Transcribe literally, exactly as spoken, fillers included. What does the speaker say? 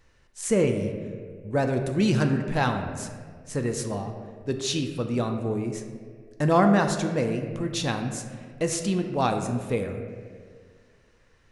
Say, rather three hundred pounds, said Isla, the chief of the envoys, and our master may, perchance, esteem it wise and fair.